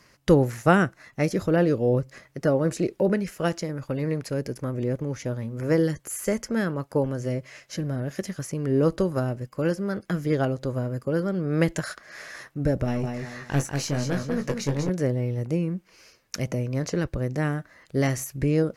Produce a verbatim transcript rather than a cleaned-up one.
טובה, הייתי יכולה לראות את ההורים שלי או בנפרד שהם יכולים למצוא את עצמם ולהיות מאושרים, ולצאת מהמקום הזה של מערכת יחסים לא טובה, וכל הזמן אווירה לא טובה, וכל הזמן מתח בבית. אז כשאנחנו מתקשרים את זה לילדים, את העניין של הפרידה, להסביר